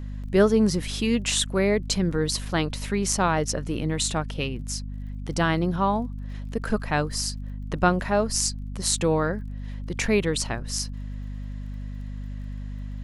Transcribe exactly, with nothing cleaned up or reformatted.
Buildings of huge squared timbers flanked three sides of the inner stockades: the dining hall, the cookhouse, the bunkhouse, the store, the trader's house.